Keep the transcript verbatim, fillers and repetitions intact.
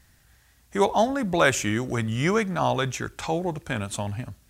He will only bless you when you acknowledge your total dependence on Him.